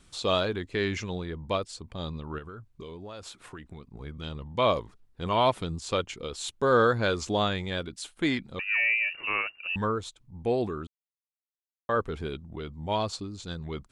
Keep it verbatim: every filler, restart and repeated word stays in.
side occasionally abuts upon the river, though less frequently than above, and often such a spur has lying at its feet immersed boulders carpeted with mosses and with